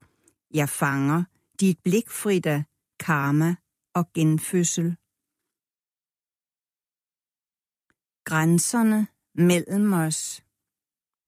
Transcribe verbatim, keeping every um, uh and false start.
Jeg fanger dit blik, Frida, karma og genfødsel. Grænserne mellem os.